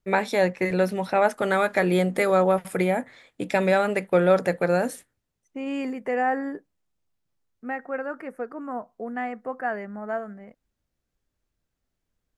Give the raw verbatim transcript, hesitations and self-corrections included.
magia, que los mojabas con agua caliente o agua fría y cambiaban de color, ¿te acuerdas? Sí, literal, me acuerdo que fue como una época de moda donde